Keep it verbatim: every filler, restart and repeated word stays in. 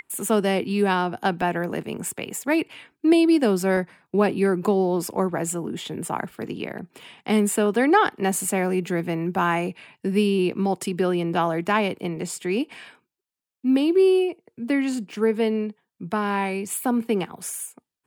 so that you have a better living space, right? Maybe those are what your goals or resolutions are for the year. And so they're not necessarily driven by the multi-billion dollar diet industry. Maybe they're just driven by something else.